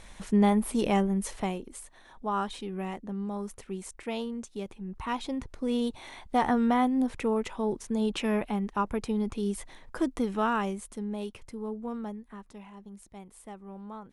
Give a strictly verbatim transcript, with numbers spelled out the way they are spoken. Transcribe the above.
of Nancy Ellen's face while she read the most restrained yet impassioned plea that a man of George Holt's nature and opportunities could devise to make to a woman after having spent several months